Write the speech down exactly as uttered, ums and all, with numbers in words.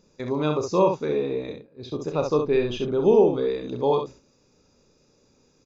ואומר בסוף שהוא צריך לעשות שברור ולברות